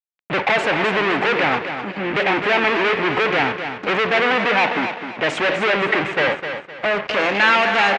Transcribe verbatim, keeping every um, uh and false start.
The cost of living will go down. Mm-hmm. The employment rate will go down. Everybody will be happy. That's what we are looking for. Okay, now that